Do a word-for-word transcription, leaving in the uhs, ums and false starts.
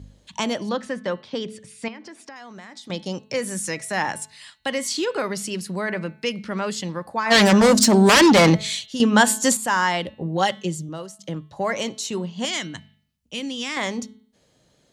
And it looks as though Kate's Santa-style matchmaking is a success. But as Hugo receives word of a big promotion requiring a move to London, he must decide what is most important to him. In the end,